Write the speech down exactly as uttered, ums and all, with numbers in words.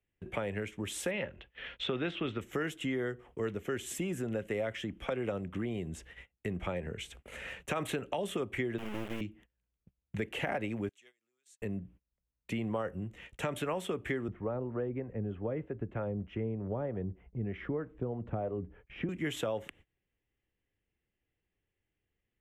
Pinehurst were sand. So this was the first year or the first season that they actually putted on greens in Pinehurst. Thompson also appeared in the movie The Caddy with Jerry Lewis and Dean Martin. Thompson also appeared with Ronald Reagan and his wife at the time, Jane Wyman, in a short film titled Shoot Yourself